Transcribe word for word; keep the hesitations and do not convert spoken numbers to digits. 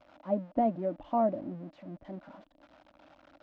"I beg your pardon," returned Pencroft.